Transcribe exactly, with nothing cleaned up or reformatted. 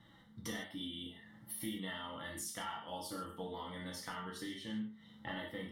Decky, Finau, and Scott all sort of belong in this conversation. And I think